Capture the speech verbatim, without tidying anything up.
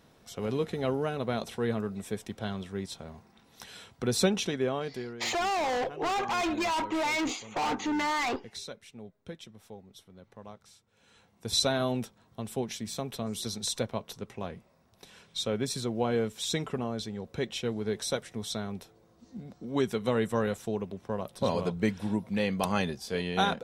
So we're looking around about three hundred fifty pounds retail. But essentially the idea is... So, what are your plans for tonight? Exceptional picture performance from their products. The sound, unfortunately, sometimes doesn't step up to the plate. So this is a way of synchronizing your picture with exceptional sound with a very, very affordable product as well. Well, with a big group name behind it. So you, Ab